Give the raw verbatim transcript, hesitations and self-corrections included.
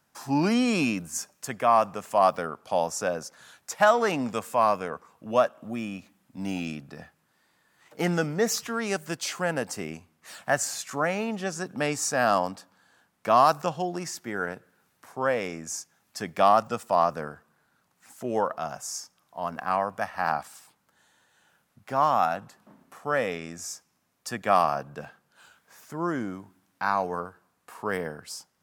pleads to God the Father, Paul says, telling the Father what we need. In the mystery of the Trinity, as strange as it may sound, God the Holy Spirit prays to God the Father for us on our behalf. God prays to God through our prayers.